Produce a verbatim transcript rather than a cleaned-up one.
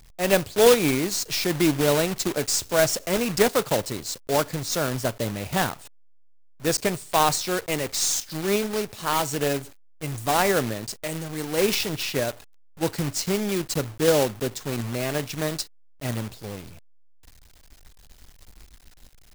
and employees should be willing to express any difficulties or concerns that they may have. This can foster an extremely positive environment, and the relationship will continue to build between management and employee.